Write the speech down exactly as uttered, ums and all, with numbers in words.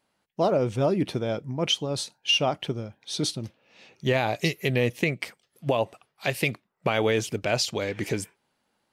A lot of value to that, much less shock to the system. Yeah. And I think, well, I think my way is the best way because